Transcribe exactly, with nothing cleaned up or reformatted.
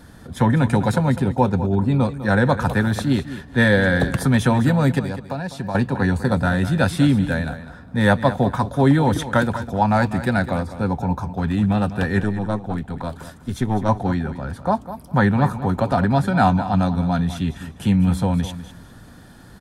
将棋の教科書もいいけど、こうやって棒銀のやれば勝てるし、で、詰将棋もいいけど、やっぱね、縛りとか寄せが大事だし、みたいな。で、やっぱこう、囲いをしっかりと囲わないといけないから、例えばこの囲いで、今だったらエルボ囲いとか、イチゴ囲いとかですか？まあ、いろんな囲い方ありますよね。穴熊にし、金無双にし。